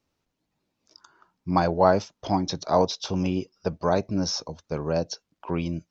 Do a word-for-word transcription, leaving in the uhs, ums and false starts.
My wife pointed out to me the brightness of the red-green